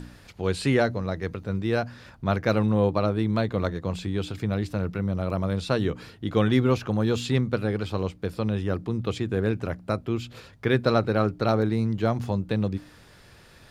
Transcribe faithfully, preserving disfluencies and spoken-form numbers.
poesía con la que pretendía marcar un nuevo paradigma y con la que consiguió ser finalista en el premio Anagrama de Ensayo, y con libros como Yo siempre regreso a los pezones y al punto siete del Tractatus, Creta Lateral Traveling, Joan Fontaine.